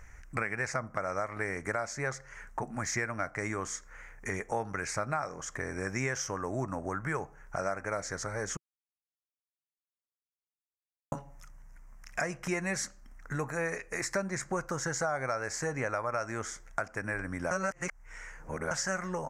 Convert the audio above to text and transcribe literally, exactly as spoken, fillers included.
regresan para darle gracias, como hicieron aquellos eh, hombres sanados, que de diez solo uno volvió a dar gracias a Jesús. Hay quienes lo que están dispuestos es a agradecer y alabar a Dios al tener el milagro. Ahora, hacerlo